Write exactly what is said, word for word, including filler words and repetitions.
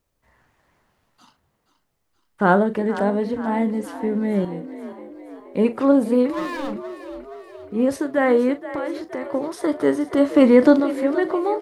Falam que ele tava demais nesse filme aí. Inclusive, isso daí pode ter com certeza interferido no filme como um